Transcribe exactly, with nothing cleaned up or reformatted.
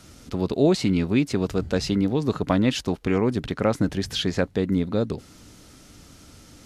вот осени выйти вот в этот осенний воздух и понять, что в природе прекрасны триста шестьдесят пять дней в году.